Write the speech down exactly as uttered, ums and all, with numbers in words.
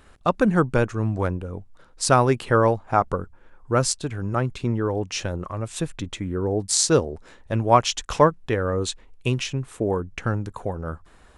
Up in her bedroom window, Sally Carol Happer rested her nineteen-year-old chin on a fifty-two-year-old sill and watched Clark Darrow's ancient Ford turn the corner.